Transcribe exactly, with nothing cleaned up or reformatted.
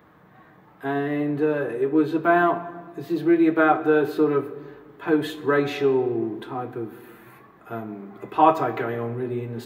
And uh, it was about, this is really about the sort of post-racial type of um, apartheid going on really in the